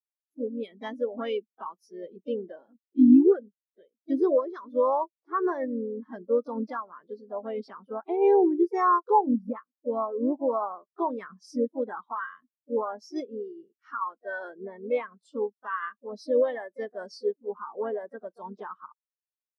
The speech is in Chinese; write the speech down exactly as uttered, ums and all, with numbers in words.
负面，但是我会保持一定的疑问。对，就是我想说他们很多宗教嘛，就是都会想说哎、欸，我们就是要供养，我如果供养师父的话，我是以好的能量出发，我是为了这个师父好，为了这个宗教好，